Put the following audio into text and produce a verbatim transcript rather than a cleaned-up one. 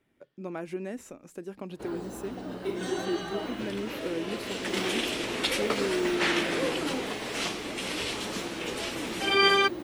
dans ma jeunesse, c'est-à-dire quand j'étais au lycée, j'ai fait beaucoup de manifs euh, Youth for Climate et de...